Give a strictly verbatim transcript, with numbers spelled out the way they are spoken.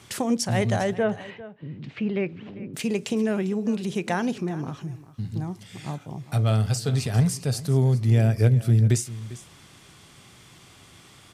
Zeitalter viele, viele Kinder und Jugendliche gar nicht mehr machen. Mhm. Ja, aber, aber hast du nicht Angst, dass du dir irgendwie ein bisschen